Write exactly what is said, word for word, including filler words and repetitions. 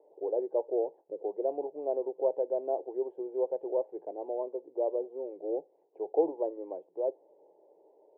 olabikako mu kwogera mu lukuŋŋaana olukwatagana ku by'obusuubuzi wakati wa Africa n'amawanga g'abazungu kyokka oluvannyuma